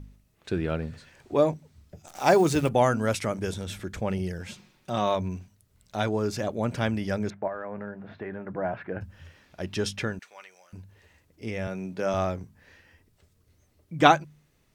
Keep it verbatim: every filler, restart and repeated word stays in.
to the audience? Well, I was in the bar and restaurant business for twenty years. Um, I was at one time the youngest bar owner in the state of Nebraska. I just turned twenty-one and uh, got